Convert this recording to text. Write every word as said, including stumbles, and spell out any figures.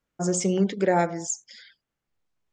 assim, muito graves.